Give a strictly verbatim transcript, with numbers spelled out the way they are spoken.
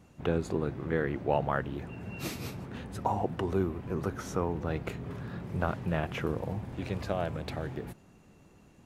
It does look very Walmart-y. It's all blue. It looks so like not natural. You can tell I'm a Target